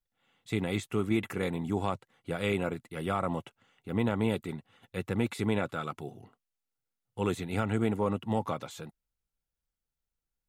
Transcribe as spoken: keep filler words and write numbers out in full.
Siinä istui Widgrenin Juhat ja Einarit ja Jarmot, ja minä mietin, että miksi minä täällä puhun. Olisin ihan hyvin voinut mokata sen.